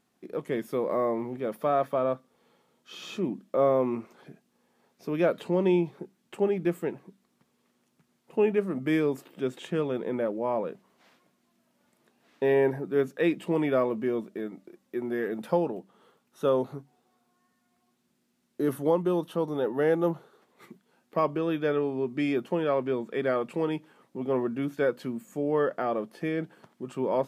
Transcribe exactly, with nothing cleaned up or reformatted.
Okay, so um, we got five, five. Shoot. Um, so we got twenty, twenty different, twenty different bills just chilling in that wallet, and there's eight twenty dollar bills in in there in total. So if one bill is chosen at random, probability that it will be a twenty dollar bill is eight out of twenty. We're going to reduce that to four out of ten, which will also